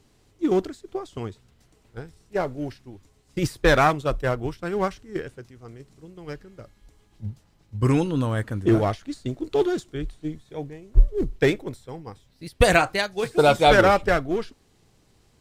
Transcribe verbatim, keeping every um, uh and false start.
e outras situações. Né? Se agosto, se esperarmos até agosto, aí eu acho que efetivamente Bruno não é candidato. Bruno não é candidato? Eu acho que sim, com todo respeito. Se, se alguém não tem condição, Márcio. Se esperar até agosto. Se esperar, até, esperar agosto. até agosto,